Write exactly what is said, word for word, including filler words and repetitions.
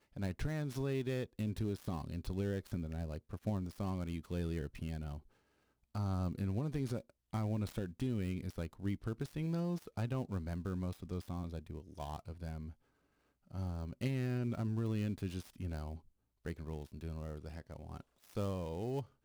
and I translate it into a song, into lyrics, and then I like perform the song on a ukulele or a piano. Um, and one of the things that I want to start doing is like repurposing those. I don't remember most of those songs. I do a lot of them. Um, and I'm really into just, you know, breaking rules and doing whatever the heck I want. So